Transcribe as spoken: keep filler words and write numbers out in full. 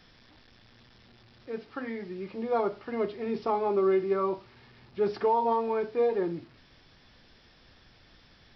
it's pretty easy. You can do that with pretty much any song on the radio. Just go along with it and